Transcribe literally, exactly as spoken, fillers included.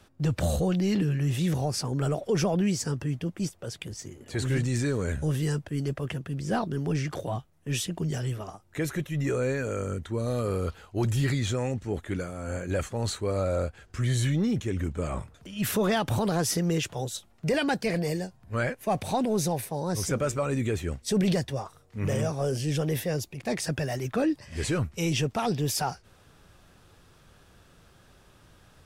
de prôner le, le vivre ensemble. Alors aujourd'hui, c'est un peu utopiste parce que c'est... C'est ce que vit, je disais, ouais. On vit un peu une époque un peu bizarre, mais moi j'y crois. Je sais qu'on y arrivera. Qu'est-ce que tu dirais, euh, toi, euh, aux dirigeants pour que la, la France soit plus unie quelque part? Il faut réapprendre à s'aimer, je pense. Dès la maternelle, il ouais. faut apprendre aux enfants à s'aimer. Donc ça passe par l'éducation. C'est obligatoire. Mmh. D'ailleurs, j'en ai fait un spectacle qui s'appelle À l'école. Bien sûr. Et je parle de ça.